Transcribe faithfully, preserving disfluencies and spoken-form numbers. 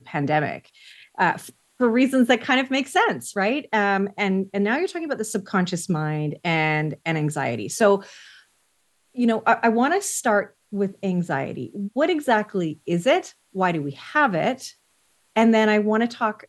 pandemic uh, for reasons that kind of make sense, right? Um, and, and now you're talking about the subconscious mind and, and anxiety. So, you know, I, I want to start with anxiety. What exactly is it? Why do we have it? And then I want to talk